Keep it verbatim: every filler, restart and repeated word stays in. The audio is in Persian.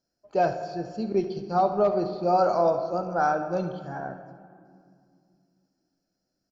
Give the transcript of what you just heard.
دسترسی به کتاب را بسیار آسان و ارزان کرد.